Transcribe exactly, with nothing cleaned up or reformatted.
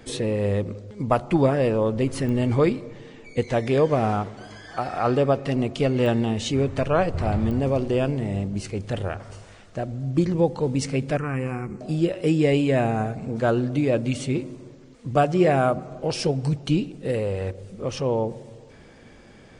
Ze batua edo deitzen den hoi, eta geho ba, alde baten ekialdean xibeotarra eta mendebaldean e, bizkaitarra. Eta Bilboko bizkaitarra ia ia, ia galdia dizi, badia oso guti, e, oso